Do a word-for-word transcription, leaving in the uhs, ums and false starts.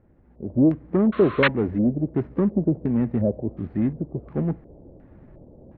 Viu tantas obras hídricas, tanto investimento em recursos hídricos, como